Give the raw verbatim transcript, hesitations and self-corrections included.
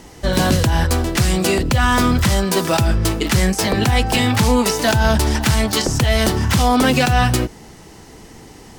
La la, when you're down in the bar, you're dancing like a movie star. I just said, oh my God.